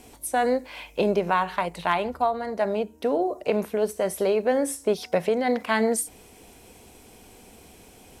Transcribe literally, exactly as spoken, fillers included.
in die Wahrheit reinkommen, damit du im Fluss des Lebens dich befinden kannst.